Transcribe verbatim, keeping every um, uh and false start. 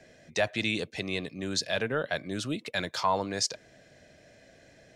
deputy opinion news editor at Newsweek and a columnist